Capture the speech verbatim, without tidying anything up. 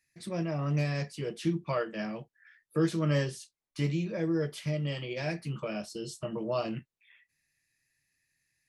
Next one, I'm gonna ask you a two-part now. First one is, did you ever attend any acting classes? Number one.